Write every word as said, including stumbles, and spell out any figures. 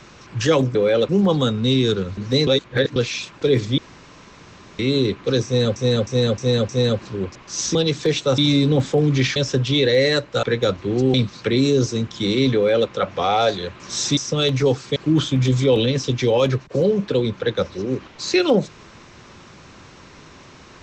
de ela de uma maneira dentro das previstas. E, por exemplo, exemplo, exemplo, exemplo, se manifestar se não for uma dispensa direta ao pregador, a empresa em que ele ou ela trabalha, se isso é de ofensa, curso de violência, de ódio contra o empregador, se não